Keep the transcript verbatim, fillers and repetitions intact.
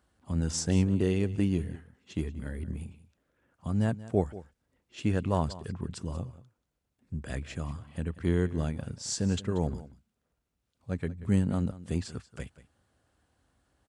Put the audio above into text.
On the same day of the year she had married me. On that fourth she had lost Edward's love, and Bagshaw had appeared like a sinister omen, like a grin on the face of fate.